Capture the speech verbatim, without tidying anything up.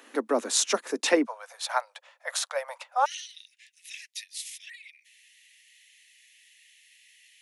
Her brother struck the table with his hand, exclaiming, "Ah, that is fine."